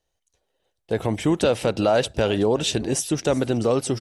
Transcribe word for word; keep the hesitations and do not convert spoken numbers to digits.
Der Computer vergleicht periodisch den Ist-Zustand mit dem Soll-Zustand.